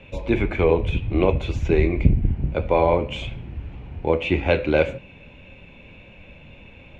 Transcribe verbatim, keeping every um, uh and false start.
It's difficult not to think about what he had left.